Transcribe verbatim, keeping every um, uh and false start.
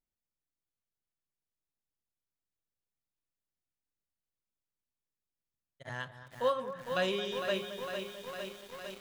Dạ. Ủa, vậy vậy vậy